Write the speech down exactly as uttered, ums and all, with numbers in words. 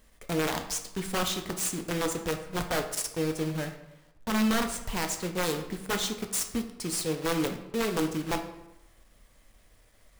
elapsed before she could see Elizabeth without scolding her. A month passed away before she could speak to Sir William or Lady Luck.